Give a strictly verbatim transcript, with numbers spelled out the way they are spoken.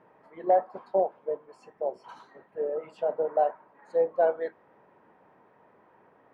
we like to talk when we sit also with uh, each other, like same time with